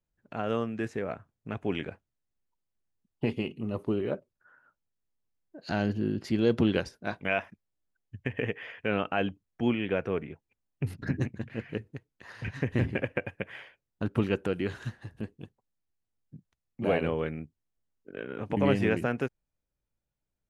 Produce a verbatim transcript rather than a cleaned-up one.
¿A dónde se va? Una pulga. Una pulga. Al cielo de pulgas. Ah. Ah, no, no, al purgatorio. Al purgatorio. Bueno, Claro. bueno, eh, tampoco me Muy bien, muy sigas bien. tanto.